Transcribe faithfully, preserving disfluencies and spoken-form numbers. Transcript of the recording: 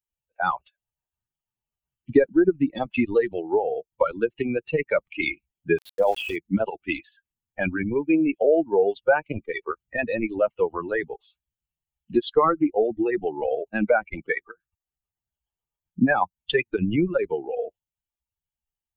out. Get rid of the empty label roll by lifting the take-up key, this L-shaped metal piece, and removing the old roll's backing paper and any leftover labels. Discard the old label roll and backing paper. Now, take the new label roll